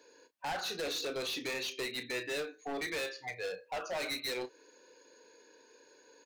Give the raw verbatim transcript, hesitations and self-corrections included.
هرچی داشته باشی بهش بگی بده، فوری بهت میده، حتی اگه گرون